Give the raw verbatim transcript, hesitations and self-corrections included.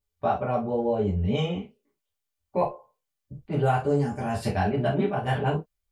Pak Prabowo ini kok pidatonya keras sekali tapi pakai laut.